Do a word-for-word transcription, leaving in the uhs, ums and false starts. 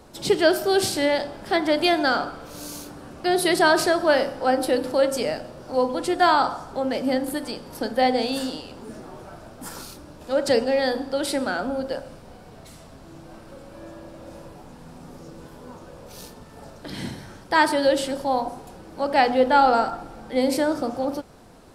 吃着素食，看着电脑，跟学校社会完全脱节。我不知道我每天自己存在的意义。我整个人都是麻木的。大学的时候，我感觉到了人生和工作